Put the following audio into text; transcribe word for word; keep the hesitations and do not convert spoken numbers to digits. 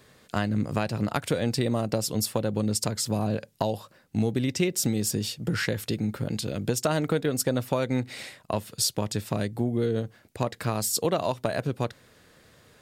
Einem weiteren aktuellen Thema, das uns vor der Bundestagswahl auch mobilitätsmäßig beschäftigen könnte. Bis dahin könnt ihr uns gerne folgen auf Spotify, Google Podcasts oder auch bei Apple Podcasts.